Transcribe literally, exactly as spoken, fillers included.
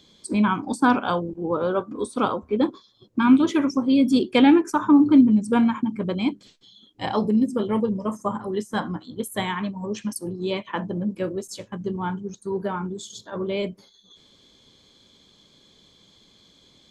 مسؤولين عن أسر أو رب أسرة أو كده، ما عندوش الرفاهية دي. كلامك صح، ممكن بالنسبة لنا احنا كبنات او بالنسبه للراجل مرفه او لسه ما لسه يعني ما هوش مسؤوليات، حد ما اتجوزش، حد ما عندوش زوجه، ما عندوش اولاد،